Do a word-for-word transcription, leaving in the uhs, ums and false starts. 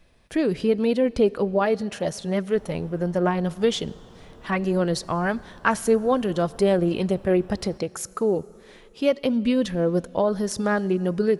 True, he had made her take a wide interest in everything within the line of vision, hanging on his arm as they wandered off daily in their peripatetic school. He had imbued her with all his manly nobility